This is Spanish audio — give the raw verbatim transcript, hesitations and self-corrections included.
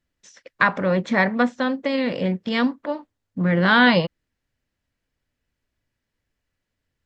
aprovechar bastante el tiempo, ¿verdad?